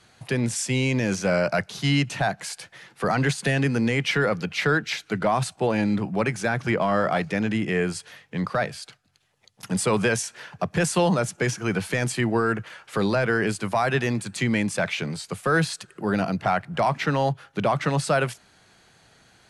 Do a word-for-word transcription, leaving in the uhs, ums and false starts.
Often seen as a, a key text for understanding the nature of the church, the gospel, and what exactly our identity is in Christ. And so this epistle, that's basically the fancy word for letter, is divided into two main sections. The first, we're going to unpack doctrinal, the doctrinal side of